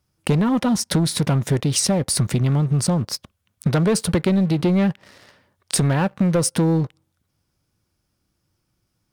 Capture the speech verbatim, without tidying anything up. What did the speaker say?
Genau das tust du dann für dich selbst und für niemanden sonst. Und dann wirst du beginnen, die Dinge zu merken, dass du